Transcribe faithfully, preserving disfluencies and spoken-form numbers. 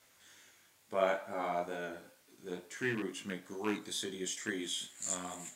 But uh, the the tree roots make great deciduous trees. Um,